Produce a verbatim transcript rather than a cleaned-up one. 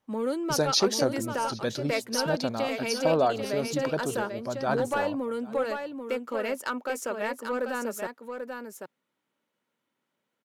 म्हणून म्हाका Sein अशें Schicksal दिसता benutzt, betrifft Smetana टॅक्नॉलॉजीचें हें als जें Vorlage für das invention Libretto आसा der Oper मोबायल Dalibor. म्हणून पळय तें खरेंच आमकां सगळ्यांक वरदान आसा